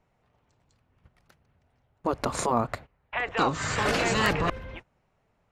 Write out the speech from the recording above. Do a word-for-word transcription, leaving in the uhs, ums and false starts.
What the fuck? Heads up. The fuck is that, bro?